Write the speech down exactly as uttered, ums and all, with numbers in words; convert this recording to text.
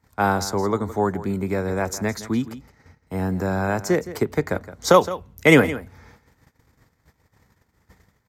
Uh, so we're looking forward to being together. That's next week. And uh, that's it, kit pickup. So anyway.